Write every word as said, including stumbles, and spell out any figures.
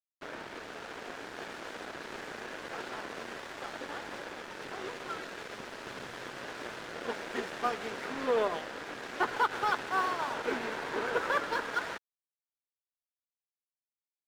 It's fucking cool.